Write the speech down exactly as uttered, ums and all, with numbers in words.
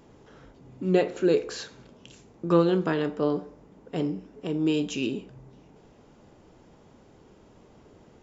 Netflix Golden Pineapple and M A G